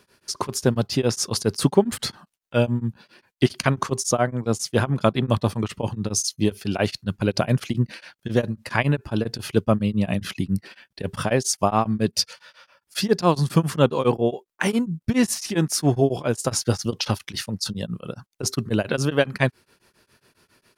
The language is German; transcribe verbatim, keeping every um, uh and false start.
Das ist kurz der Matthias aus der Zukunft. Ähm, ich kann kurz sagen, dass wir haben gerade eben noch davon gesprochen, dass wir vielleicht eine Palette einfliegen. Wir werden keine Palette Flippermania einfliegen. Der Preis war mit viertausendfünfhundert Euro ein bisschen zu hoch, als dass das wirtschaftlich funktionieren würde. Es tut mir leid. Also wir werden kein